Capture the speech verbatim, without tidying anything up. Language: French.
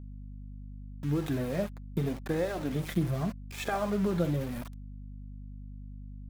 Baudelaire est le père de l'écrivain Charles Baudelaire.